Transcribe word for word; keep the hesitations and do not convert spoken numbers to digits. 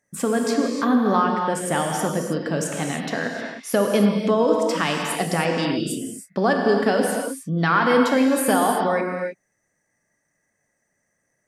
So let's to unlock the cells of the glucose can enter. So in both types of diabetes, blood glucose not entering the cell, or